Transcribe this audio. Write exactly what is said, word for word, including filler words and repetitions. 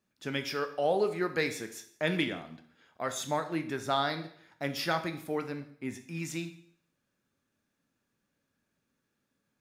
to make sure all of your basics and beyond are smartly designed and shopping for them is easy